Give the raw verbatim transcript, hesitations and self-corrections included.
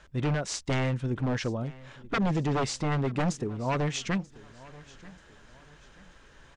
They do not stand for the commercial life, but neither do they stand against it with all their strength.